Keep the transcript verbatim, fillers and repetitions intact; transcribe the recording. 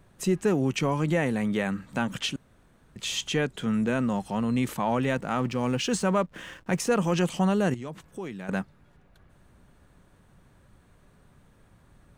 teti o'chog'iga aylangan. Tanqidchilar aytishicha, tunda noqonuniy faoliyat avj olishi sabab aksar hojatxonalar yopib qo'yiladi.